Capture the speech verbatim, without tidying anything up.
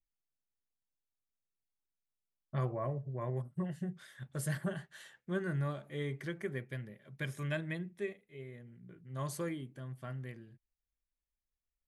Ah, wow, wow. O sea, bueno, no, eh, creo que depende. Personalmente, eh, no soy tan fan del,